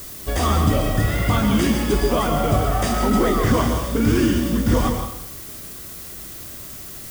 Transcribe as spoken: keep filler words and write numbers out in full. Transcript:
Thunder, unleash the thunder. Wake up, believe we got.